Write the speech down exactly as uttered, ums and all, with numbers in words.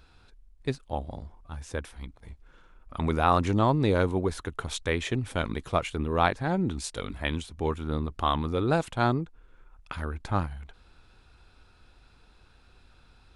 "Is all," I said faintly, and with Algernon, the over-whisker crustacean, firmly clutched in the right hand, and Stonehenge supported in the palm of the left hand, I retired.